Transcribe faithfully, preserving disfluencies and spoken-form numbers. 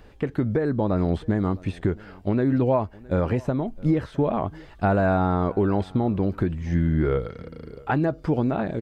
Quelques belles bandes annonces même, hein, puisque on a eu le droit euh, récemment, hier soir, à la, au lancement donc du euh, Annapurna